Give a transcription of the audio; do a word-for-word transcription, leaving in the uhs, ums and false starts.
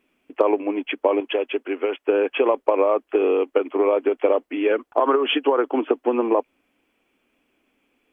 spitalul municipal în ceea ce privește acel aparat uh, pentru radioterapie. Am reușit oarecum să punem la